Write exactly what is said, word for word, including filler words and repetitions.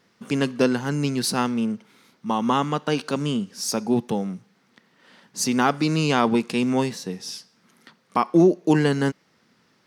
pinagdalhan ninyo sa amin, mamamatay kami sa gutom. Sinabi ni Yahweh kay Moises, pauulanan